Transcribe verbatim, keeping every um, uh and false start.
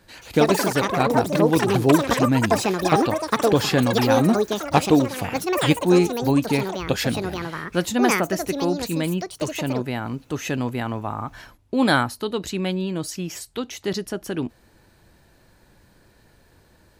Chtěl bych se zeptat na důvod dvou příjmení. A to Tošenovian a Toufa. Děkuji, Vojtěch Tošenovianová. Začneme statistikou příjmení Tošenovian, Tošenovianová. U nás toto příjmení nosí sto čtyřicet sedm